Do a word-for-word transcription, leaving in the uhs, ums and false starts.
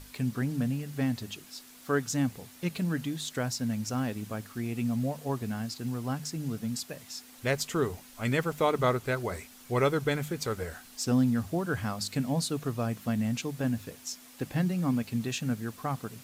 can bring many advantages. For example, it can reduce stress and anxiety by creating a more organized and relaxing living space. That's true. I never thought about it that way. What other benefits are there? Selling your hoarder house can also provide financial benefits. Depending on the condition of your property,